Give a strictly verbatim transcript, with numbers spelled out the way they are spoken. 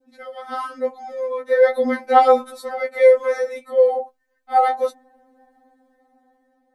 Trabajando como te había comentado, tú sabes que me dedico a la cocina.